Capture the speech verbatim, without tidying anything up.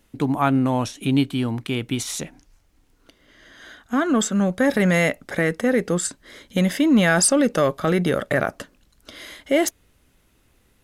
tum annos initium gebisse. Annus nu perime praeteritus in finia solito calidior erat. Est